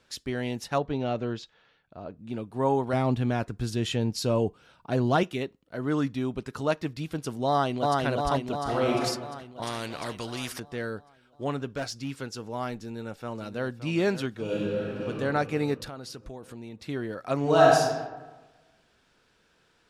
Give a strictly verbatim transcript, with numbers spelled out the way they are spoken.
experience, helping others, uh, you know, grow around him at the position. So I like it. I really do. But the collective defensive line, let's line, kind of line, pump line, the brakes on our belief that they're one of the best defensive lines in the N F L now. Their D Ns are good, but they're not getting a ton of support from the interior unless